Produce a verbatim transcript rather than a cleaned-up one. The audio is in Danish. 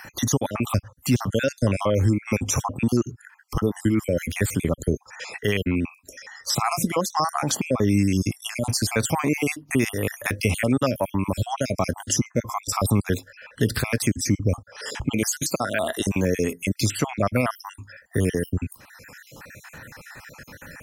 De to andre, de har været på en højere hylde, men toppen ned på den hylde, hvor A G F ligger på. Øhm, så er der selvfølgelig også meget arrangementer i Herrenses. Jeg tror egentlig ikke, at det handler om hårdarbejdende typer, kontra sådan lidt, lidt kreative typer. Men jeg synes, der er en, en diskussion, der er værd om. Øhm,